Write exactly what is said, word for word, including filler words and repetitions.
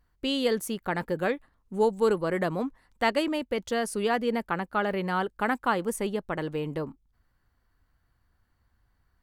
P L C கணக்குகள் ஒவ்வொரு வருடமும் தகைமைபெற்ற சுயாதீன கணக்காளரினால் கணக்காய்வு செய்யப்படல் வேண்டும்.